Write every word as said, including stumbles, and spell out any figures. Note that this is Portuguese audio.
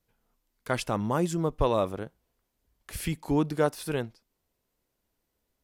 cá está mais uma palavra que ficou de gato fedorento.